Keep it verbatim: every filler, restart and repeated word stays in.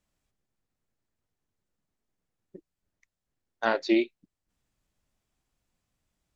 हाँ जी।